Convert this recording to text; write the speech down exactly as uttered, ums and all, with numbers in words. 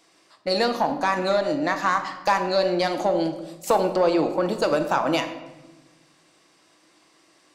ในเรื่องของการเงินนะคะการเงินยังคงทรงตัวอยู่คนที่เกิดวันเสาร์เนี่ย